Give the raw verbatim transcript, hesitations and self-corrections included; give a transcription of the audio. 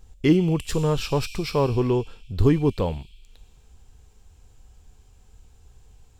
এই মূর্ছনার ষষ্ঠ স্বর হল ধৈবতম।